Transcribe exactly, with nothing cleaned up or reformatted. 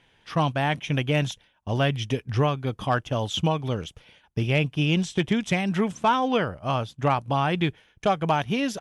Trump action against alleged drug cartel smugglers. The Yankee Institute's Andrew Fowler uh, dropped by to talk about his